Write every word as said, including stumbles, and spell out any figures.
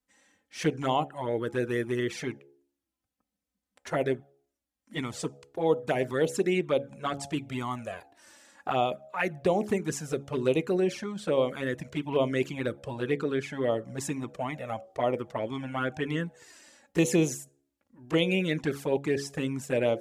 should not, or whether they, they should try to, you know, support diversity, but not speak beyond that. Uh, I don't think this is a political issue, so and I think people who are making it a political issue are missing the point and are part of the problem, in my opinion. This is bringing into focus things that have